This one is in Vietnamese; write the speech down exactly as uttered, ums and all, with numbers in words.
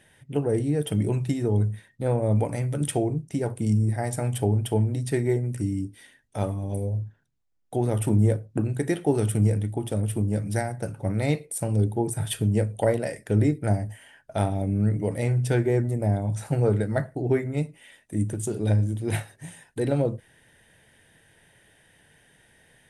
lúc đấy chuẩn bị ôn thi rồi, nhưng mà bọn em vẫn trốn thi học kỳ hai xong trốn trốn đi chơi game thì ờ, cô giáo chủ nhiệm đúng cái tiết cô giáo chủ nhiệm thì cô giáo chủ nhiệm ra tận quán net, xong rồi cô giáo chủ nhiệm quay lại clip là ờ, bọn em chơi game như nào xong rồi lại mách phụ huynh ấy. Thì thực sự là, là đấy là một